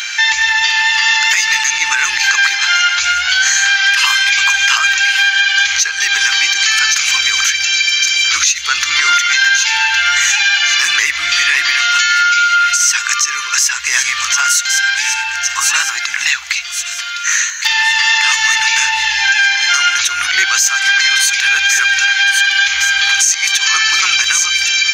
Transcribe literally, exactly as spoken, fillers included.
ꯑꯩꯅ ꯅꯪꯒꯤ ꯃꯔꯝꯒꯤ ꯀꯞꯈꯤꯕ ꯊꯥꯡꯂꯤꯕ ꯈꯣꯡꯊꯥꯡꯗꯨꯒꯤ ꯆꯠꯂꯤꯕ ꯂꯝꯕꯤꯗꯨꯒꯤ ꯄꯟꯊꯨꯡꯐꯝ ꯌꯧꯗ꯭ꯔꯤ ꯅꯨꯡꯁꯤ ꯄꯟꯊꯨꯡ ꯌꯧꯗ꯭ꯔꯤꯉꯩꯗ ꯅꯪꯅ ꯑꯩꯕꯨ ꯃꯤꯔꯥꯏꯕꯤꯔꯝꯕ 사가짜로 아사게양의 망라수 망라 너희들을 내올게 다모이는데 너무 좀 흘리바 사기 미연수 달아뜨렸다 분식이 좀 막bunam되나봐